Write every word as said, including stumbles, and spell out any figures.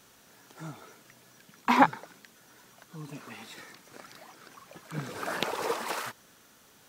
Oh, oh that ledge.